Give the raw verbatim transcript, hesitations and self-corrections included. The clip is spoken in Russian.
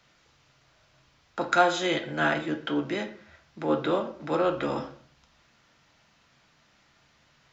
покажи на ютубе бодо бородо.